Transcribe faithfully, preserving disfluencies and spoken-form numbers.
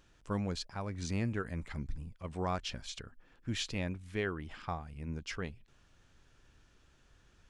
firm was Alexander and Company of Rochester, who stand very high in the trade.